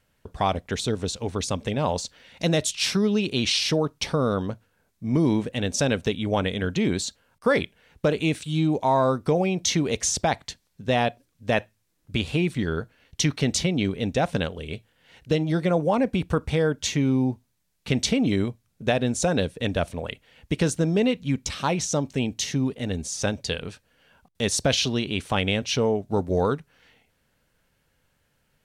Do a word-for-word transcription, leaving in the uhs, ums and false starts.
product or service over something else. And that's truly a short-term move and incentive that you want to introduce, great. But if you are going to expect that that behavior to continue indefinitely, then you're going to want to be prepared to continue that incentive indefinitely. Because the minute you tie something to an incentive, especially a financial reward,